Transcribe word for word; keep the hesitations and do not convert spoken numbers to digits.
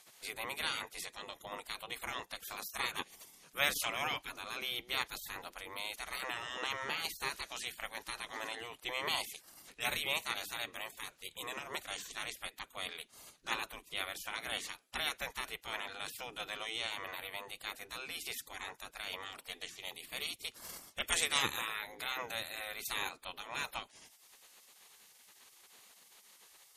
dei migranti, secondo un comunicato di Frontex. La strada verso l'Europa dalla Libia, passando per il Mediterraneo, non è mai stata così frequentata come negli ultimi mesi. Gli arrivi in Italia sarebbero infatti in enorme crescita rispetto a quelli dalla Turchia verso la Grecia. Tre attentati poi nel sud dello Yemen rivendicati dall'ISIS, quarantatré i morti e decine di feriti. E poi si dà uh, grande eh, risalto da un lato